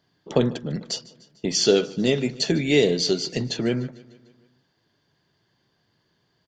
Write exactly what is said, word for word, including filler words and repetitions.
appointment, he served nearly two years as interim.